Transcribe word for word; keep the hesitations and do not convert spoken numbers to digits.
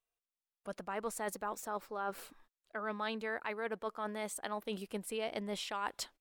what the Bible says about self-love. A reminder, I wrote a book on this. I don't think you can see it in this shot,